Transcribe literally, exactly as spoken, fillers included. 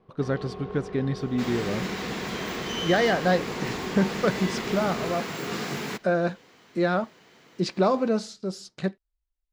gesagt, dass Rückwärtsgehen nicht so die Idee war. Ja, ja, nein, ist klar, aber äh, ja, ich glaube, dass das Cat